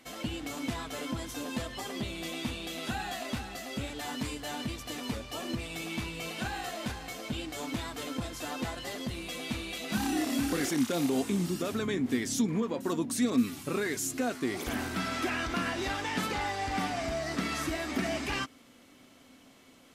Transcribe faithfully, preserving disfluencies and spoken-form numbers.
y no me avergüenzo, fue por mí. Hey. Que la vida diste fue por mí. Hey. Y no me avergüenza hablar de ti. Hey. Presentando indudablemente su nueva producción, Rescate.